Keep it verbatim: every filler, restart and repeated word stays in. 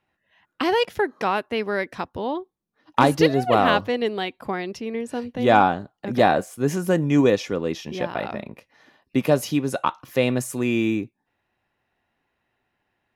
I like forgot they were a couple. This I did as well. Happen in like quarantine or something? Yeah. Okay. Yes. This is a newish relationship, yeah. I think. Because he was famously